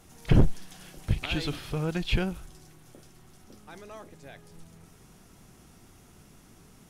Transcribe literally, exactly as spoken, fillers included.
Pictures I, of furniture? I'm an architect.